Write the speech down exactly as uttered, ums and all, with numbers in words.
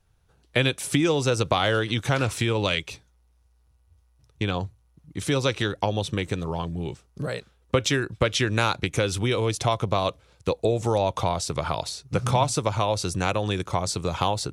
And it feels, as a buyer, you kind of feel like, you know, it feels like you're almost making the wrong move. Right. But you're but you're not, because we always talk about the overall cost of a house. The mm-hmm. cost of a house is not only the cost of the house